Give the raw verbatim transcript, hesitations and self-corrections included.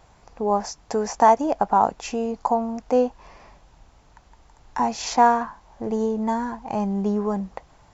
was to study about Chee Kong Tet Aisyah Lyana and Lee Wen